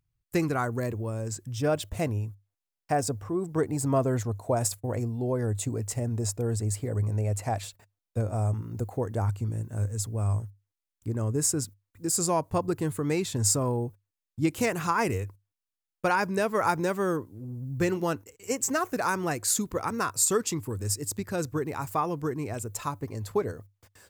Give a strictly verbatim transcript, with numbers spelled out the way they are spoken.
thing that I read was Judge Penny has approved Brittany's mother's request for a lawyer to attend this Thursday's hearing, and they attached the um, the court document uh, as well. You know, this is this is all public information, so you can't hide it. But I've never I've never been one. It's not that I'm like super. I'm not searching for this. It's because Brittany. I follow Brittany as a topic in Twitter.